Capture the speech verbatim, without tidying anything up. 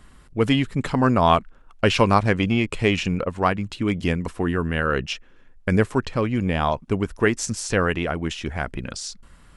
Whether you can come or not, I shall not have any occasion of writing to you again before your marriage, and therefore tell you now that with great sincerity I wish you happiness.